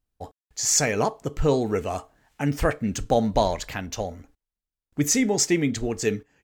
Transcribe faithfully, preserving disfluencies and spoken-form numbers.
to sail up the Pearl River and threaten to bombard Canton. With Seymour steaming towards him,